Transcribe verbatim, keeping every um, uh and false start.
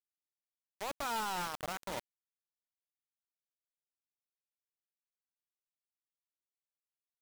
¡Opa! ¡Bravo!